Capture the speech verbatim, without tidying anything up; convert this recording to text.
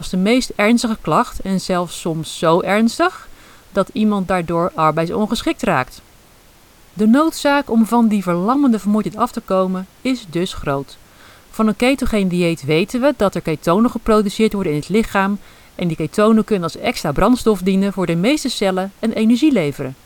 de meest ernstige klacht en zelfs soms zo ernstig dat iemand daardoor arbeidsongeschikt raakt. De noodzaak om van die verlammende vermoeidheid af te komen is dus groot. Van een ketogeen dieet weten we dat er ketonen geproduceerd worden in het lichaam en die ketonen kunnen als extra brandstof dienen voor de meeste cellen en energie leveren.